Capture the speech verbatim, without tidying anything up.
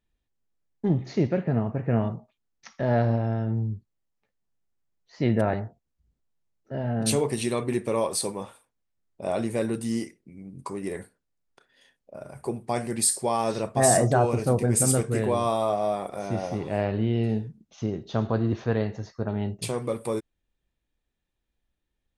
Mm, sì, perché no? Perché no? Ehm, sì, dai. Eh, Diciamo che girabili però, insomma, eh, a livello di, mh, come dire, eh, compagno di squadra, eh, esatto, passatore, stavo tutti questi pensando a aspetti quello. Sì, qua, sì, eh, eh, lì sì, c'è un po' di differenza c'è sicuramente. un bel po'